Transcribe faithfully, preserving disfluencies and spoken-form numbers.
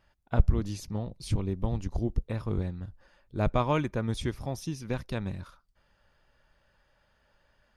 (Applaudissements sur les bancs du groupe R E M). La parole est à Monsieur Francis Vercamer.